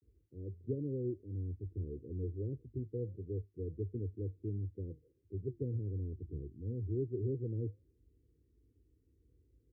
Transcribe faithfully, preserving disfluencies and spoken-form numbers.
uh, generate an appetite. And there's lots of people with uh, different afflictions that they just don't have an appetite. No, here's a, here's a nice